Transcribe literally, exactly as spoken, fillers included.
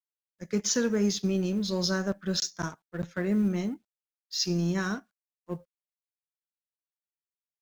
Aquests serveis mínims els ha de prestar, preferentment, si n'hi ha, el